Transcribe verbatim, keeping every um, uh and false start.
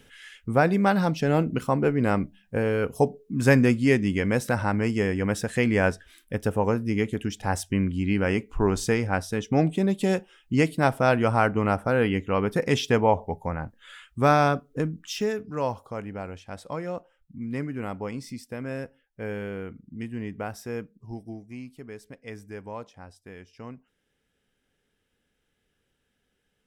ولی من همچنان میخوام ببینم خب زندگی دیگه مثل همه یا مثل خیلی از اتفاقات دیگه که توش تصمیم گیری و یک پروسه هستش، ممکنه که یک نفر یا هر دو نفر یک رابطه اشتباه بکنن و چه راهکاری براش هست؟ آیا نمیدونم با این سیستم میدونید بحث حقوقی که به اسم ازدواج هستش، چون